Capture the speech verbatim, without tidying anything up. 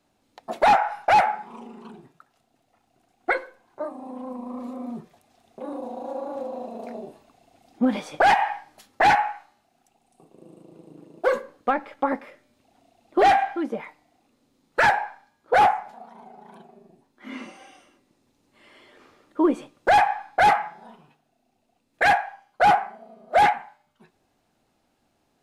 What is it? Bark, bark. Who, who's there? Who? Who is it?